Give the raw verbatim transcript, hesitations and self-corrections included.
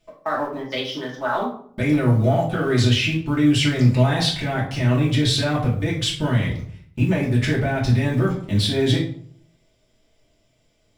our organization as well. Baylor Walker is a sheep producer in Glasscock County, just south of Big Spring. He made the trip out to Denver and says it